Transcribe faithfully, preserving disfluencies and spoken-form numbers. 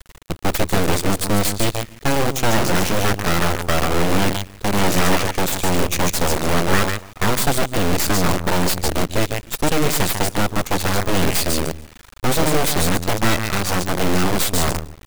pocitom bezmocnosti, ktorú človek zažíva tvárou tvár vojny, ktorý je záležitosťou učíceho zľadla a osobitne myslí na okolnosti deti, s ktorými sa stretná počas hľadnej výsily. Pozoruje sa za teba a zabaví na úsmav.